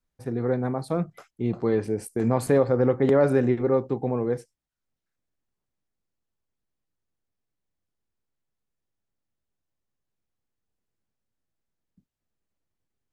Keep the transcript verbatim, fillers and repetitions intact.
ese libro en Amazon y pues este, no sé, o sea, de lo que llevas del libro, ¿tú cómo lo ves?